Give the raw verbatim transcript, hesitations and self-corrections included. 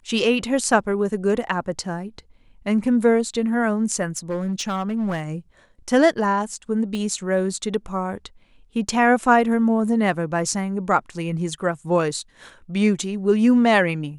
She ate her supper with a good appetite, and conversed in her own sensible and charming way, till at last, when the beast rose to depart, he terrified her more than ever by saying abruptly in his gruff voice, "Beauty, will you marry me?"